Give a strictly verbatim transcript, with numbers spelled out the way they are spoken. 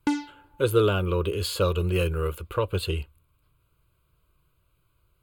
as the landlord is seldom the owner of the property.